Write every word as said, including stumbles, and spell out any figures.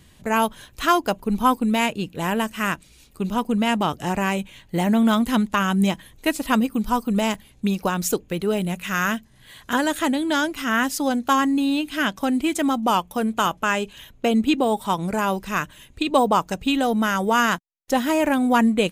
เราเท่ากับคุณพ่อคุณแม่อีกแล้วล่ะค่ะคุณพ่อคุณแม่บอกอะไรแล้วน้องๆทำตามเนี่ยก็จะทำให้คุณพ่อคุณแม่มีความสุขไปด้วยนะคะเอาละค่ะน้องๆค่ะส่วนตอนนี้ค่ะคนที่จะมาบอกคนต่อไปเป็นพี่โบของเราค่ะพี่โบบอกกับพี่โลมาว่าจะให้รางวัลเด็ก